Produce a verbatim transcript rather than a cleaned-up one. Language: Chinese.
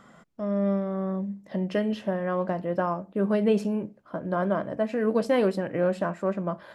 嗯，很真诚，让我感觉到就会内心很暖暖的。但是如果现在有些人有想说什么